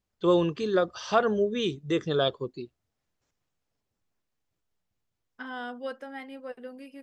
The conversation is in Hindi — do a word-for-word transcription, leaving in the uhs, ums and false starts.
तो उनकी लग, हर मूवी देखने लायक होती। आ, वो तो मैं नहीं बोलूंगी,